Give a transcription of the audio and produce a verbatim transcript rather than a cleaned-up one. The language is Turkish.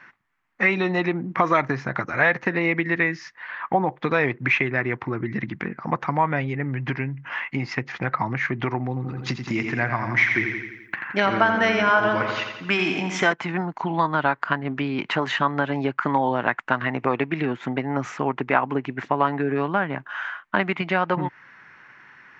Eğlenelim, pazartesine kadar erteleyebiliriz. O noktada evet bir şeyler yapılabilir gibi. Ama tamamen yine müdürün inisiyatifine kalmış ve durumun ciddiyetine kalmış bir Ya ben de e, yarın olay. bir inisiyatifimi kullanarak hani bir çalışanların yakını olaraktan hani böyle biliyorsun beni nasıl orada bir abla gibi falan görüyorlar ya. Hani bir ricada Hı.